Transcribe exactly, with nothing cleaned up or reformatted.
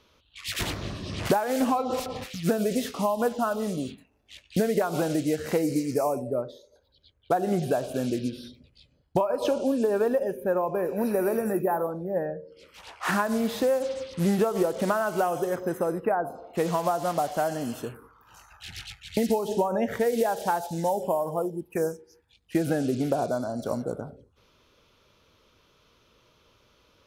در این حال زندگیش کامل تامین بود. نمیگم زندگی خیلی ایدئالی داشت، ولی میگذشت زندگیش. باعث شد اون لول اضطرابه، اون لول نگرانیه همیشه اینجا بیاد که من از لحاظ اقتصادی که از کیهان وضعم بدتر نمیشه. این پشتوانه خیلی از تصمیم‌ها و کارهایی بود که توی زندگیم بعداً انجام دادم.